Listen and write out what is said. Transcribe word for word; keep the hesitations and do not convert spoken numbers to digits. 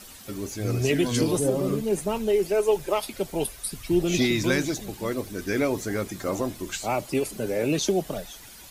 гласина. Не бе, чуда се, дали не знам, не е излезъл графика, просто се чуда дали ще... Ще излезе спокойно в неделя, от сега ти казвам, тук ще... А, ти в неделя ли ще го правиш?